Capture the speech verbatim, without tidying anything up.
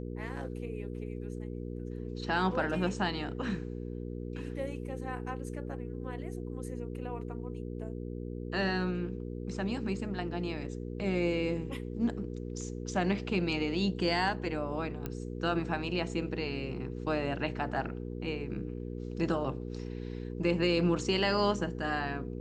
Ah, ok, ok, dos añitos. Ya vamos para los Oye, dos años. ¿y te dedicas a, a rescatar animales o cómo es eso? ¿Qué labor tan bonita? Em, mis amigos me dicen Blancanieves. Eh, no, s- o sea, no es que me dedique a, pero bueno, s- toda mi familia siempre fue de rescatar em, de todo. Desde murciélagos hasta